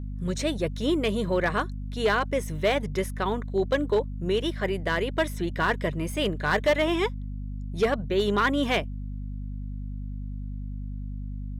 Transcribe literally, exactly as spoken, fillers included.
मुझे यकीन नहीं हो रहा कि आप इस वैध डिस्काउंट कूपन को मेरी खरीदारी पर स्वीकार करने से इनकार कर रहे हैं। यह बेईमानी है।